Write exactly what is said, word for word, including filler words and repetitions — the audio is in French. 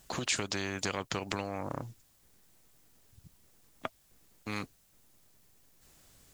Quoi, tu vois des, des rappeurs blancs. euh, hmm.